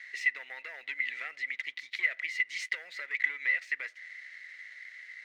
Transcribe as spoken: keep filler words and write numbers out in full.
Précédent mandat en deux mille vingt, Dimitri Kiké a pris ses distances avec le maire Sébastien...